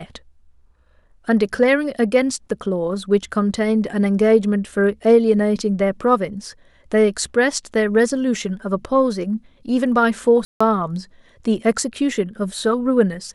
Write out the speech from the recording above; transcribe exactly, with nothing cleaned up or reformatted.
and declaring against the clause which contained an engagement for alienating their province, they expressed their resolution of opposing, even by force of arms, the execution of so ruinous